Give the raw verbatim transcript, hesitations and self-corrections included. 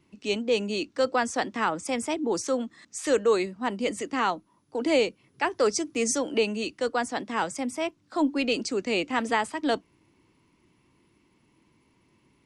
Ý kiến đề nghị cơ quan soạn thảo xem xét bổ sung, sửa đổi hoàn thiện dự thảo. Cụ thể, các tổ chức tín dụng đề nghị cơ quan soạn thảo xem xét không quy định chủ thể tham gia xác lập.